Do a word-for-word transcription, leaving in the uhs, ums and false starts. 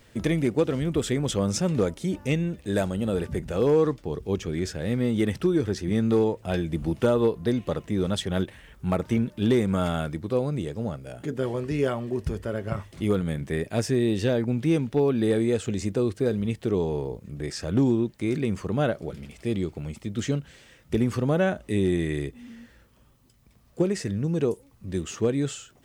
Y treinta y cuatro minutos, seguimos avanzando aquí en La Mañana del Espectador por ocho diez A M y en estudios recibiendo al diputado del Partido Nacional, Martín Lema. Diputado, buen día, ¿cómo anda? ¿Qué tal? Buen día, un gusto estar acá. Igualmente. Hace ya algún tiempo le había solicitado usted al ministro de Salud que le informara, o al ministerio como institución, que le informara eh, cuál es el número de usuarios